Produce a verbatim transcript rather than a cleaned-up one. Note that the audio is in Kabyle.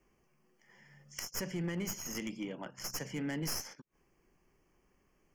Tettaf iman-is tezlegi, tettaf iman-is